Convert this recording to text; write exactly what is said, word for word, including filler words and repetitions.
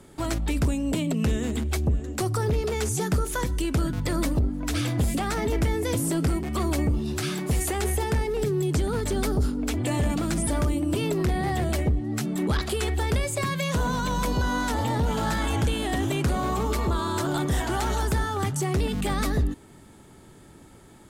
Wapi kwingine kwako nimesha kufa kibutu ndani penzi sugupu sasa na nini juju gharama za wengine wakipandisha vihoma waitie vigoma roho za wachanika